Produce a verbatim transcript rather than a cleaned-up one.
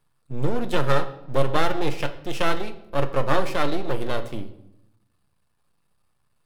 नूरजहां दरबार में शक्तिशाली और प्रभावशाली महिला थी।